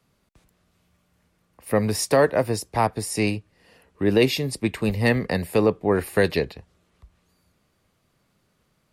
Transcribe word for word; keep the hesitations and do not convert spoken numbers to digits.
From the start of his papacy, relations between him and Philip were frigid.